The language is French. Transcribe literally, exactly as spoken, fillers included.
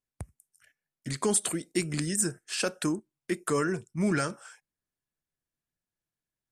Il construit églises, châteaux, écoles, moulins